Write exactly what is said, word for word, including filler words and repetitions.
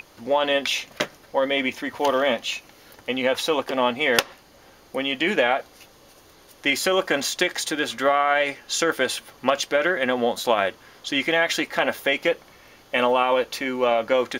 one inch or maybe three quarter inch, and you have silicone on here, when you do that, the silicone sticks to this dry surface much better and it won't slide. So you can actually kind of fake it and allow it to uh, go to